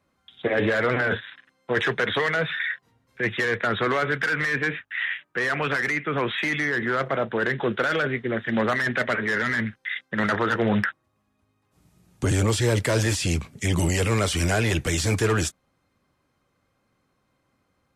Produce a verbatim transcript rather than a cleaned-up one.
Se hallaron las ocho personas, de quienes tan solo hace tres meses pedíamos a gritos auxilio y ayuda para poder encontrarlas y que lastimosamente aparecieron en, en una fosa común. Pues yo no sé, alcalde, si el gobierno nacional y el país entero les